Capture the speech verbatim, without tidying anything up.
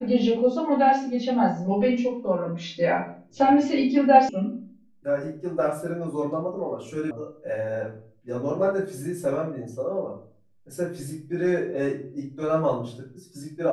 girecek olsam o dersi geçemezdim. O beni çok zorlamıştı ya. Sen mesela iki yıl dersin. Ya ilk yıl derslerimde zorlamadım ama şöyle e, ya normalde fiziği seven bir insanım ama mesela fizik biri e, ilk dönem almıştık biz. Fizik biri